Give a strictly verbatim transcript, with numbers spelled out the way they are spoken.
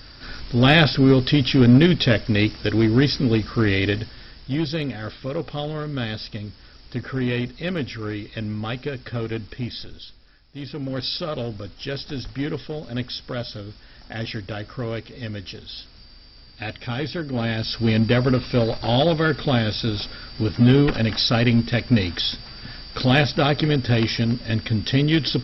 Last, we will teach you a new technique that we recently created using our photopolymer masking to create imagery in mica-coated pieces. These are more subtle but just as beautiful and expressive as your dichroic images. At Kaiser Glass, we endeavor to fill all of our classes with new and exciting techniques. Class documentation and continued support